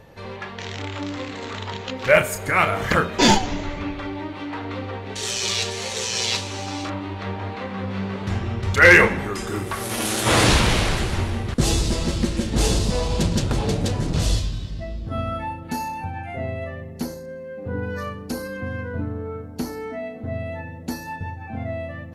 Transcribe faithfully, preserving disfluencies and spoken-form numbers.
That's gotta hurt. Damn, you're good.